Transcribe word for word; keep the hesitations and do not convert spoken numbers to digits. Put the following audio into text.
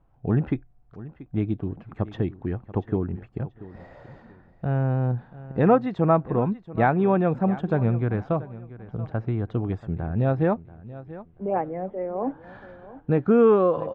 올림픽 올림픽 얘기도 좀 겹쳐 있고요. 도쿄 올림픽이요. 어, 에너지 전환 포럼 양희원영 사무처장 연결해서 좀 자세히 여쭤보겠습니다. 안녕하세요. 네, 안녕하세요. 네, 그